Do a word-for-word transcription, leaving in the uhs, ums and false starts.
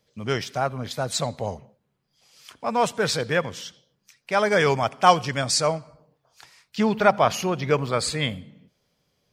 no meu estado, no estado de São Paulo. Mas nós percebemos que ela ganhou uma tal dimensão que ultrapassou, digamos assim,